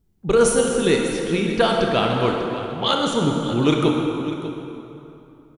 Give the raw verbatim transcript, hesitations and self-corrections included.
ബ്രസൽസിലെ street art കാണുമ്പോൾ മനസ്സൊന്ന് കുളിർക്കും.